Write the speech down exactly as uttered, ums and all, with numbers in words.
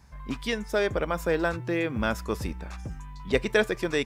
Y quién sabe para más adelante más cositas. Y aquí está la sección de